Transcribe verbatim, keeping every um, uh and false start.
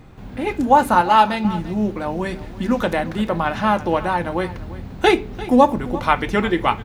เอ๊ะกูว่าซาร่าแม่งมีลูกแล้วเว้ยมีลูกกับแดนดี้ประมาณห้าตัวได้นะเว้ยเฮ้ยกูว่ากูเดี๋ยวกูพาไปเที่ยวด้วยดีกว่า